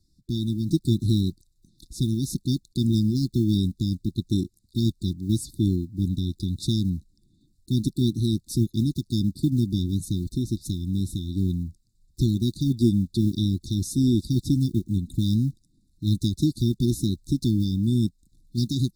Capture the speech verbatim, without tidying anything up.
แต่ในวันที่เกิดเหตุสารวัตรสกอตกำลังลาดตระเวนตามปกติใกล้กับเวสต์ฟิลด์บันไดจังชั่นก่อนจะเกิดเหตุโศกนาฏกรรมขึ้นในบ่ายวันเสาร์ที่สิบสามเมษายนเธอได้เข้ายิงโจเอลเคลซี่เข้าที่หน้าอกหนึ่งครั้งหลังจากที่เขาปฏิเสธที่จะวางมีดหลังจากเหตุ